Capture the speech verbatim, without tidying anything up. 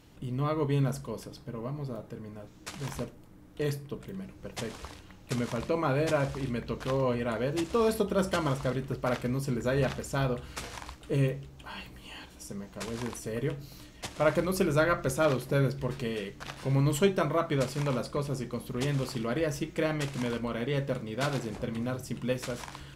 y no hago bien las cosas, pero vamos a terminar de hacer esto primero. Perfecto. Que me faltó madera y me tocó ir a ver. Y todo esto tras cámaras, cabritas, para que no se les haya pesado. Eh, ay, mierda, se me acabó, es en serio. Para que no se les haga pesado a ustedes, porque como no soy tan rápido haciendo las cosas y construyendo, si lo haría así, créanme que me demoraría eternidades en terminar simplezas